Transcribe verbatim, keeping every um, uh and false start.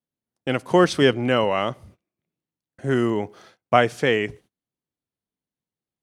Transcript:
And of course, we have Noah, who, by faith,